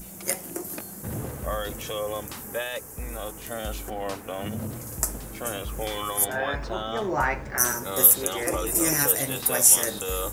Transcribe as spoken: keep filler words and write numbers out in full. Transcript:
Alright, y'all, I'm back. You know, transformed on them. Transformed on them one time. I hope you like um, this video. If you have any questions,